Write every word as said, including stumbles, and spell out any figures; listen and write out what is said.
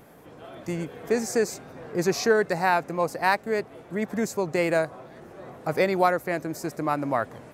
The physicist is assured to have the most accurate, reproducible data of any water phantom system on the market.